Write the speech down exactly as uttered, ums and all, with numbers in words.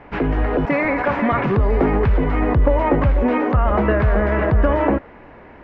Take off my clothes. Oh, bless me, Father. Don't